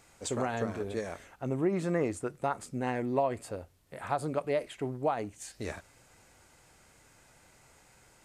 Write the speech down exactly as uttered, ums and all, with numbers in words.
it's around it. Yeah. And the reason is that that's now lighter. It hasn't got the extra weight. Yeah.